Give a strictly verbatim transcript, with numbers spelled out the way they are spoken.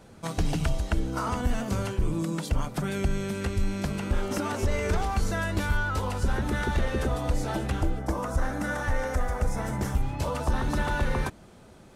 I'll never lose my praise. So I say, Hosanna, Hosanna, Hosanna, Hosanna, Hosanna, Hosanna.